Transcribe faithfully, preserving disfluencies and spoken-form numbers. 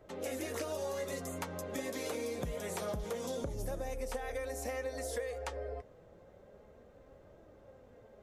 If you go with it, baby, then it's on you. Step back and try, girl, let's handle it straight.